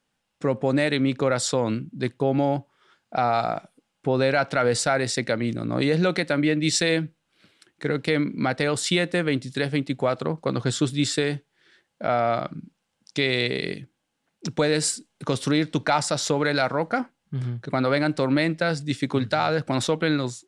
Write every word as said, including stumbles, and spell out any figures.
proponer en mi corazón de cómo uh, poder atravesar ese camino, ¿no? Y es lo que también dice, creo que Mateo siete, veintitrés, veinticuatro, cuando Jesús dice uh, que puedes construir tu casa sobre la roca, uh-huh. que cuando vengan tormentas, dificultades, uh-huh. cuando soplen los